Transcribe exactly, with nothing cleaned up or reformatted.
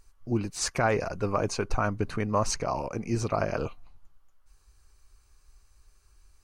Ulitskaya divides her time between Moscow and Israel.